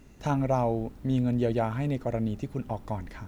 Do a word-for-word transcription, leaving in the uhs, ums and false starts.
ทางเรามีเงินเยียวยาให้ในกรณีที่คุณออกก่อนค่ะ